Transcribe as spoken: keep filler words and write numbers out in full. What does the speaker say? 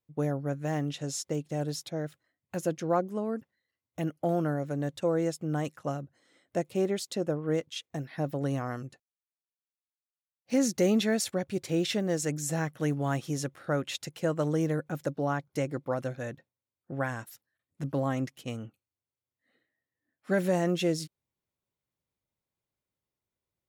where revenge has staked out his turf as a drug lord and owner of a notorious nightclub that caters to the rich and heavily armed. His dangerous reputation is exactly why he's approached to kill the leader of the Black Dagger Brotherhood, Wrath, the Blind King. Revenge is